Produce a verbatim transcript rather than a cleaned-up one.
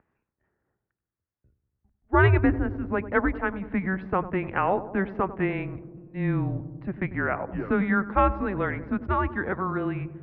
running a business is like every time you figure something out, there's something new to figure out. Yeah. So you're constantly learning. So it's not like you're ever really